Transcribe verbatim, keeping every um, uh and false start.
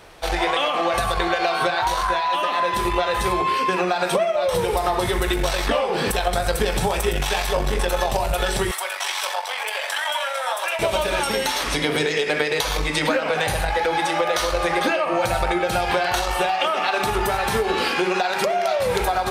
Little line of twenty miles to the one, where you really want to go. Got them as a pinpoint, the exact location of the heart on the street. When it makes them, I'll be there. Come on to the beat. So you get it in a minute, I'll get you right up in it. And I can go get you when they go to take it. What I'm gonna do the love back. What's that? It's the attitude of gratitude. Little line of twenty miles to the one.